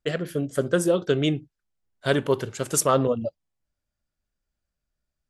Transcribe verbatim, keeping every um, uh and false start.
بيحب الفانتازيا اكتر مين؟ هاري بوتر، مش عارف تسمع عنه ولا لا.